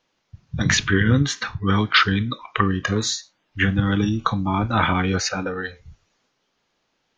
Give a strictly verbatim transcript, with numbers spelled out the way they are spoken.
Experienced, well-trained operators generally command a higher salary.